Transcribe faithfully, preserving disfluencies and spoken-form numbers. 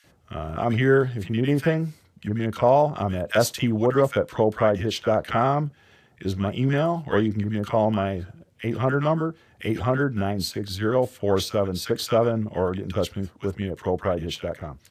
Uh, I'm here. If you need anything, give me a call. I'm at S T Woodruff at pro pride hitch dot com is my email, or you can give me a call on my eight hundred number, eight hundred, nine six zero, four seven six seven, or get in touch with me at pro pride hitch dot com.